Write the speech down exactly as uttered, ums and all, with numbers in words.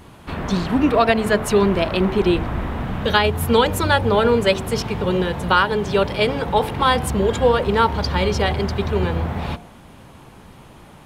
Die Jugendorganisation der N P D. Bereits neunzehnhundertneunundsechzig gegründet, waren die J N oftmals Motor innerparteilicher Entwicklungen.